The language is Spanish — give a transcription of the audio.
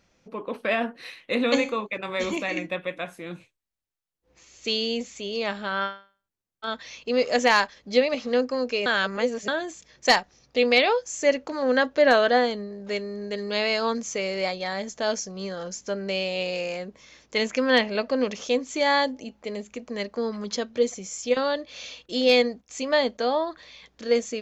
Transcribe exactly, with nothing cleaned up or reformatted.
Un poco fea. Es lo único que no me gusta de la interpretación. Sí, sí, ajá. Y me- o sea, yo me imagino como que nada más, más, o sea, primero ser como una operadora de- de- del nueve once de allá de Estados Unidos, donde tienes que manejarlo con urgencia y tienes que tener como mucha precisión y encima de todo recibir